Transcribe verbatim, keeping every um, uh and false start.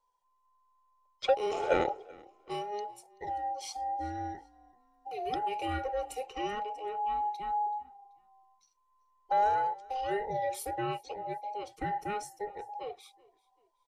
Fantastic.